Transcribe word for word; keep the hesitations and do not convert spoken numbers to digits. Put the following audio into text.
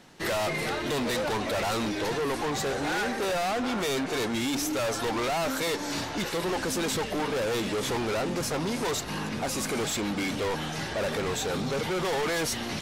donde encontrarán todo lo concerniente a anime, entrevistas, doblaje y todo lo que se les ocurre a ellos. Son grandes amigos, así es que los invito para que no sean perdedores